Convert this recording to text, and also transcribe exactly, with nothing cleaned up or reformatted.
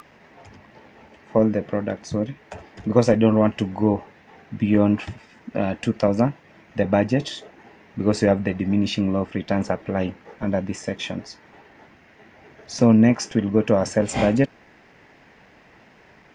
hold the product, sorry, because I don't want to go beyond uh, two thousand, the budget, because we have the diminishing law of returns applying under these sections. So next we'll go to our sales budget.